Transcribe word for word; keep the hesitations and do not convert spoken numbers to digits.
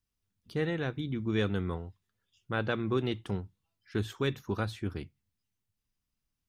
Quel est l'avis du Gouvernement ? Madame Bonneton, je souhaite vous rassurer.